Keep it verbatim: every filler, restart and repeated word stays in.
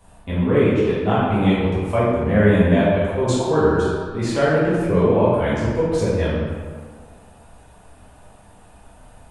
Enraged at not being able to fight the marionette at close quarters, they started to throw all kinds of books at him.